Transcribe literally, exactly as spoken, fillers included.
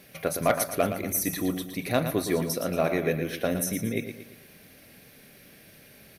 das Max-Planck-Institut die Kernfusionsanlage Wendelstein sieben X.